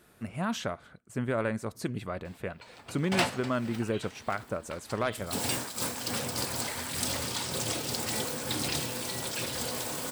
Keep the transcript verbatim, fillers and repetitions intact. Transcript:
Herrscher sind wir allerdings auch ziemlich weit entfernt. Zumindest, wenn man die Gesellschaft Spartas als Vergleich heranzieht.